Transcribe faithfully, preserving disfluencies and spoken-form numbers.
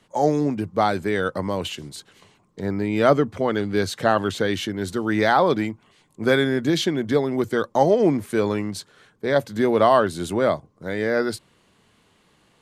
owned by their emotions. And the other point in this conversation is the reality that in addition to dealing with their own feelings, they have to deal with ours as well. Yeah, this